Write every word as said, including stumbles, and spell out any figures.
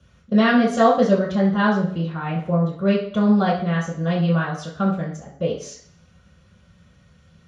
The mountain itself is over ten thousand feet high and forms a great dome-like mass of ninety miles circumference at base.